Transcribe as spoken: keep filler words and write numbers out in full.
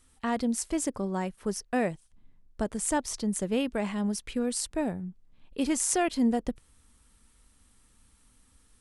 Adam's physical life was earth, but the substance of Abraham was pure sperm. It is certain that the